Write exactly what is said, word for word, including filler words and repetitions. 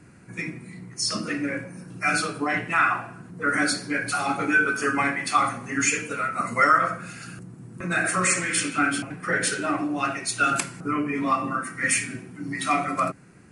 I think it's something that, as of right now, there hasn't been talk of it, but there might be talk in leadership that I'm not aware of. In that first week, sometimes Craig said, not a whole lot gets done. There will be a lot more information, and we'll be talking about